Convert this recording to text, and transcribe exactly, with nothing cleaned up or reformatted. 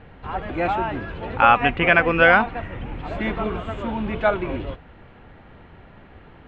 আপনার ঠিকানা কোন জায়গা? শ্রীপুর সুগন্ধি টালডিগি।